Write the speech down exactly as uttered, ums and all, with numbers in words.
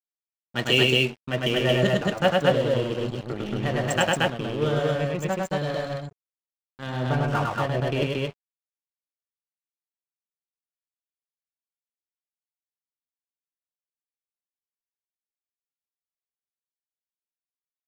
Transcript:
Mà chị mà chị là là đọc sách là truyện hay là sách sách kiểu cái sách à, văn học hay là kia kia?